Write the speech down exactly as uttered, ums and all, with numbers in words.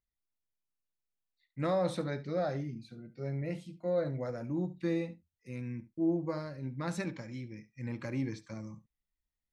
No, sobre todo ahí, sobre todo en México, en Guadalupe, en Cuba, en, más el Caribe, en el Caribe he estado.